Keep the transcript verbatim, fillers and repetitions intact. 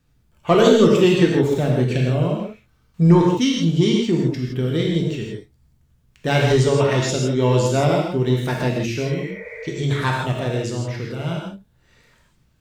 حالا این نکته‌ای که گفتم به کنار، نکته دیگه‌ای که وجود داره اینه که در هزار و هشتصد و یازده دوره فتحعلی شاه که این هفت نفر اعزام شدن،